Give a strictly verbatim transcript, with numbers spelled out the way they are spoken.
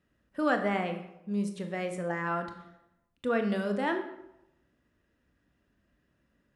"Who are they?" mused Gervase aloud. "Do I know them?"